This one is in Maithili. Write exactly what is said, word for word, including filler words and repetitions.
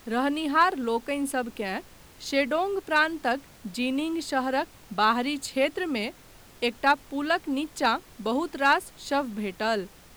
रहनिहार लोकनिसभकेँ शेडोंग प्रान्तक जिनिंग शहरक बाहरी क्षेत्रमे एकटा पुलक नीचाँ बहुत रास शव भेटल।